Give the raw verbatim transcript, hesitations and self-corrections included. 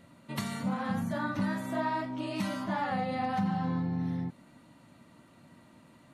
masa-masa kita yang